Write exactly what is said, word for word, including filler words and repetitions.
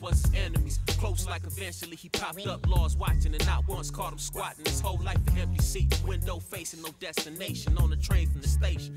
once enemies, close like eventually he popped up. Laws watching and not once caught him squatting. His whole life an empty seat, window facing, no destination. On the train from the station,